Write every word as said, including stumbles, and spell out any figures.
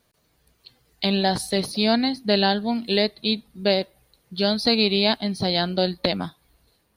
En las sesiones del álbum Let It Be, John seguiría ensayando el tema.